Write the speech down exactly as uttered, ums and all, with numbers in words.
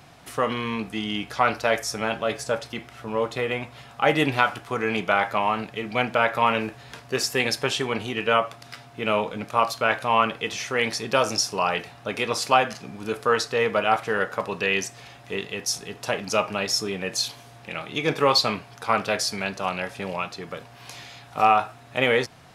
from the contact cement-like stuff to keep it from rotating. I didn't have to put any back on. It went back on, and this thing, especially when heated up, you know, and it pops back on, it shrinks. It doesn't slide. Like, it'll slide the first day, but after a couple of days, it, it's it tightens up nicely, and it's, you know, you can throw some contact cement on there if you want to, but uh, anyways,